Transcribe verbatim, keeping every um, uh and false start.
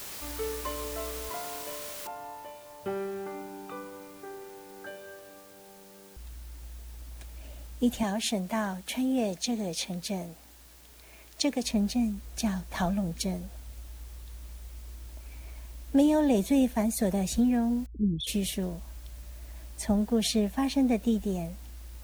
一条省道穿越这个城镇，这个城镇叫桃陇镇。没有累赘繁琐的形容与叙述，从故事发生的地点